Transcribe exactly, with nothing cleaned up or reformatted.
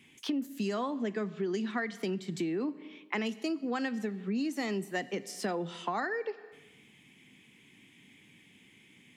can feel like a really hard thing to do. And I think one of the reasons that it's so hard